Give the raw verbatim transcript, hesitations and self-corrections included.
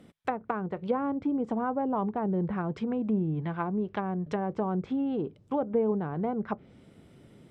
แตกต่างจากย่านที่มีสภาพแวดล้อมการเดินทางที่ไม่ดีนะคะมีการจราจรที่รวดเร็วหนาแน่นครับ